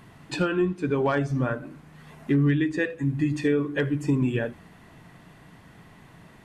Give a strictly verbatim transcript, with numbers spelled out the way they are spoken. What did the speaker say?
Turning to the wise man, he related in detail everything he had